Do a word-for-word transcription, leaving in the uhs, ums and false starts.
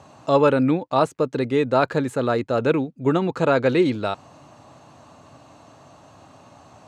ಅವರನ್ನು ಆಸ್ಪತ್ರೆಗೆ ದಾಖಲಿಸಲಾಯಿತಾದರೂ ಗುಣಮುಖರಾಗಲೇ ಇಲ್ಲ.